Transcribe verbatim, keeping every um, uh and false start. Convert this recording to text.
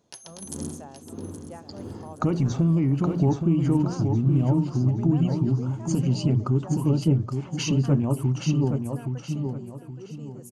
葛井村位于中国贵州紫云苗族布依族自治县格图阿县，是一个苗族村落。